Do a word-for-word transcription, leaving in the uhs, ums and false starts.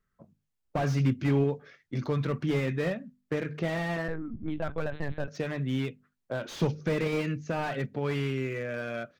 quasi di più il contropiede, perché mi dà quella sensazione di eh, sofferenza e poi eh,